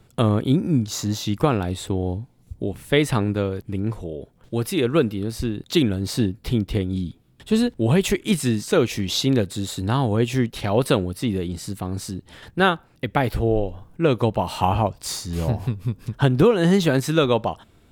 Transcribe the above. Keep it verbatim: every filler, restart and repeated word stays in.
呃，以饮食习惯来说，我非常的灵活。我自己的论点就是尽人事听天意，就是我会去一直摄取新的知识，然后我会去调整我自己的饮食方式。那哎，拜托，热狗堡好好吃哦，很多人很喜欢吃热狗堡。